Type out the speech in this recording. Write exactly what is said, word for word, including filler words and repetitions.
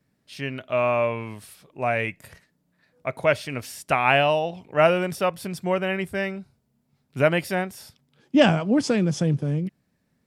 of like a question of style rather than substance more than anything. Does that make sense? Yeah, we're saying the same thing.